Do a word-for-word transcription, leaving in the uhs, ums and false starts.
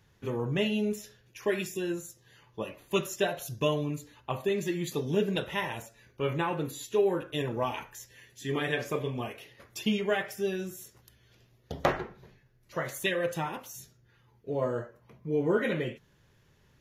The remains, traces, like footsteps, bones of things that used to live in the past, but have now been stored in rocks. So you might have something like T-Rexes, Triceratops, or, well, we're going to make